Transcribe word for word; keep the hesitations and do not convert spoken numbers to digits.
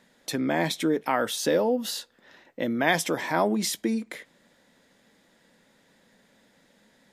to master it ourselves and master how we speak,